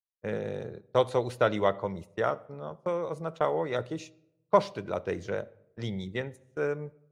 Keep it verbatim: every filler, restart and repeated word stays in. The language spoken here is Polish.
to, co ustaliła komisja, no to oznaczało jakieś koszty dla tejże linii, więc